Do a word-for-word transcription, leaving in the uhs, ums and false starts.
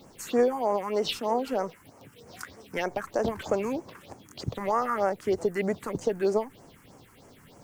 en, en échange. Il y a un partage entre nous qui pour moi, qui était débutante il y a deux ans,